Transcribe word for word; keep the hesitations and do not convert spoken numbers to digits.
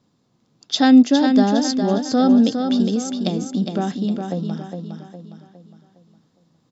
Chandra Das, Walter Makepeace and Ibrahim Omar.